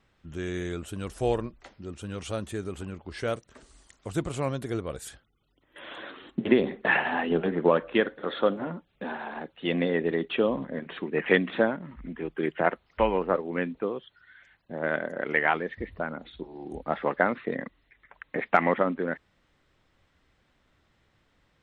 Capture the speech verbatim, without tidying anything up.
del señor Forn, del señor Sánchez, del señor Cuixart. ¿A usted personalmente qué le parece? Mire, yo creo que cualquier persona uh, tiene derecho en su defensa de utilizar todos los argumentos uh, legales que están a su, a su alcance. Estamos ante una